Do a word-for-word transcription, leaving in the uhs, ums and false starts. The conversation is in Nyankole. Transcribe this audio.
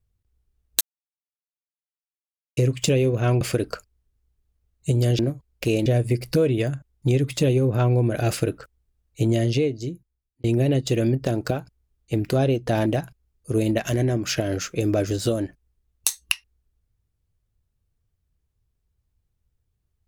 erikukirayo obuhango Africa. Enyanja ya Victoria niyo erikukirayo obuhango muri Africa. Enyanja egi neingana na kilomita nka emitwaro etanda rwenda ana na mushanju embaju zoona.